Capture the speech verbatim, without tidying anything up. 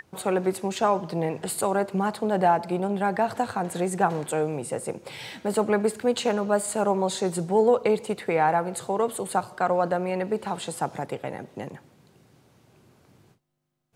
მცველებიც მუშაობდნენ, სწორედ მათ უნდა დაადგინონ, რა გახდა ხანძრის გამოწვევის მიზეზი. მეზობლების თქმით, შენობას, რომელშიც ბოლო ერთი თვე არავინ ცხოვრობს, უსახლკარო ადამიანები თავშესაფრად იყენებდნენ.